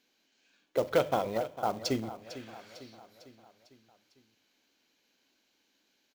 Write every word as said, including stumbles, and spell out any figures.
กับกระหังอะถามจริง